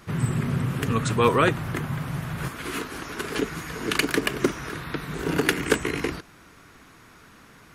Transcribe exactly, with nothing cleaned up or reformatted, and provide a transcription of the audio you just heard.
Looks about right.